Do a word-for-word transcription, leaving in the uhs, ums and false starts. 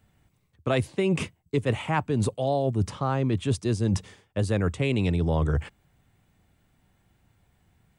But I think if it happens all the time, it just isn't as entertaining any longer.